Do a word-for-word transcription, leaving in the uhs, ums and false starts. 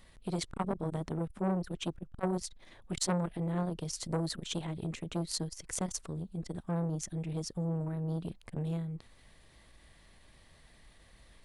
it is probable that the reforms which he proposed were somewhat analogous to those which he had introduced so successfully into the armies under his own more immediate command.